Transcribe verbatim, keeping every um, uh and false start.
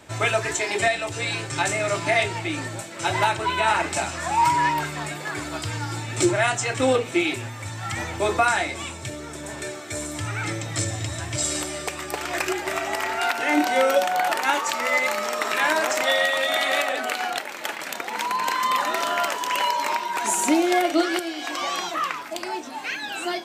quello che c'è di bello qui a Eurocamping, al lago di Garda. Grazie a tutti, goodbye. Thank you, grazie, grazie. Sehr gut.